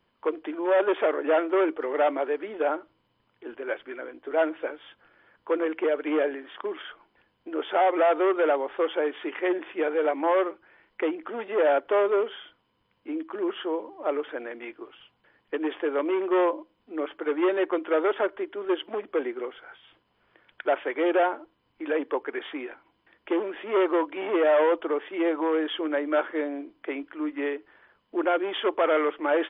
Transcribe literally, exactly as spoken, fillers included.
continúa desarrollando el programa de vida, el de las bienaventuranzas, con el que abría el discurso. Nos ha hablado de la gozosa exigencia del amor que incluye a todos, incluso a los enemigos. En este domingo nos previene contra dos actitudes muy peligrosas, la ceguera y la hipocresía. Que un ciego guíe a otro ciego es una imagen que incluye un aviso para los maestros